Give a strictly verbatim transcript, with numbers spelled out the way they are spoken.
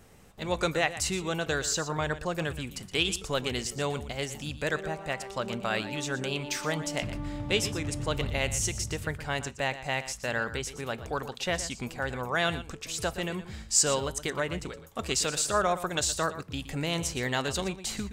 And welcome back to another Serverminer plugin review. Today's plugin is known as the Better Backpacks plugin by username Trendtech. Basically, this plugin adds six different kinds of backpacks that are basically like portable chests. You can carry them around and put your stuff in them. So let's get right into it. Okay, so to start off, we're going to start with the commands here. Now, there's only two